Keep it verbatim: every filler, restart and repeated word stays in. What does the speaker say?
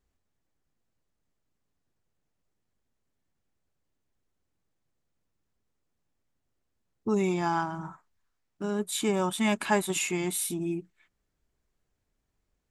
对呀，而且我现在开始学习，